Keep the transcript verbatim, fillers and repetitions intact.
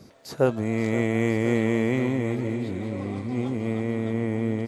Sameer